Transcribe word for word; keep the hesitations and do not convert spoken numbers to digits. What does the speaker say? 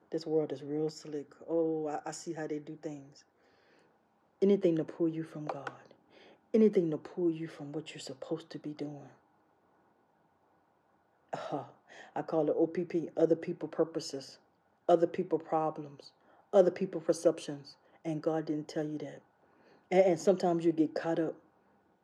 This world is real slick. Oh, I, I see how they do things. Anything to pull you from God. Anything to pull you from what you're supposed to be doing. Uh, I call it O P P, other people purposes, other people problems, other people perceptions. And God didn't tell you that. And, and sometimes you get caught up